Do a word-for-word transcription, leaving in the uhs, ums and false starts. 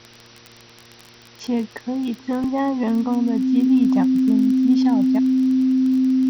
且可以增加员工的激励奖金绩效奖。